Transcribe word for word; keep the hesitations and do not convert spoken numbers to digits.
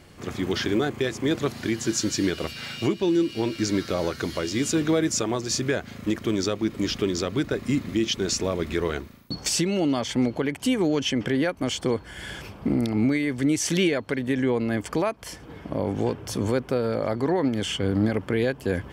Его ширина пять метров тридцать сантиметров. Выполнен он из металла. Композиция говорит сама за себя. Никто не забыт, ничто не забыто и вечная слава героям. Всему нашему коллективу очень приятно, что мы внесли определенный вклад вот в это огромнейшее мероприятие.